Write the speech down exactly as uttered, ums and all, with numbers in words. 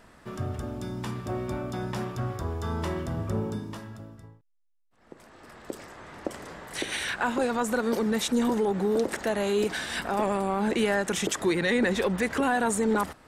Ahoj, já vás zdravím u dnešního vlogu, který uh, je trošičku jiný než obvykle. Razím na